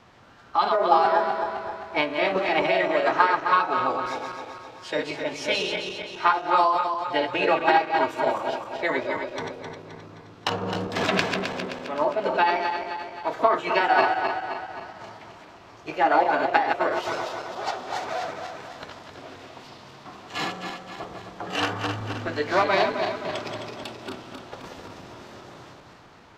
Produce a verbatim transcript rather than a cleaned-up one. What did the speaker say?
underwater, and then we're going to hit it with a high hobble hose. So you can see how well the beetle bag performs. Here we go. We're going to open the bag. Of course, you gotta you gotta open the bag first. Put the drum in.